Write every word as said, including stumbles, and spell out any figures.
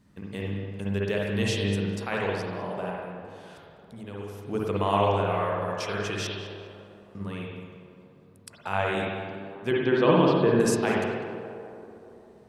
in, in, in the definitions and the titles and all that. You know, with, with the model that our, our church is, I there, there's almost been this idea